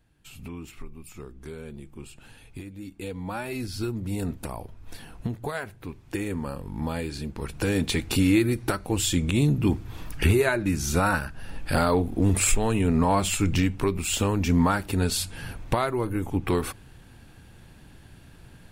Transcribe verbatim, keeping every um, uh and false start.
dos produtos orgânicos, ele é mais ambiental. Um quarto tema mais importante é que ele está conseguindo realizar uh, um sonho nosso de produção de máquinas para o agricultor.